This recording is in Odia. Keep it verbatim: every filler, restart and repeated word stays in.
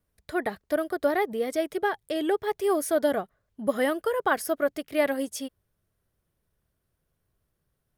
ପାଥ ଡାକ୍ତରଙ୍କ ଦ୍ୱାରା ଦିଆଯାଇଥିବା ଏଲୋପାଥି ଔଷଧର ଭୟଙ୍କର ପାର୍ଶ୍ୱ ପ୍ରତିକ୍ରିୟା ରହିଛି।